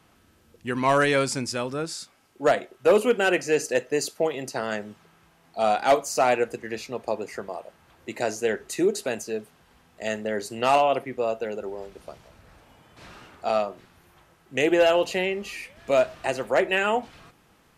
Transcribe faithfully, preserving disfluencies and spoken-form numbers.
Your Marios and Zeldas? Right. Those would not exist at this point in time uh, outside of the traditional publisher model because they're too expensive and there's not a lot of people out there that are willing to fund them. Um, maybe that'll change, but as of right now,